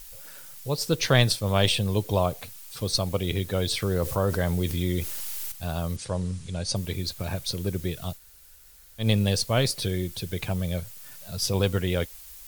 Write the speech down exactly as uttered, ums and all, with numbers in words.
What's the transformation look like for somebody who goes through a program with you, um, from, you know, somebody who's perhaps a little bit un- and in their space to, to becoming a, a celebrity?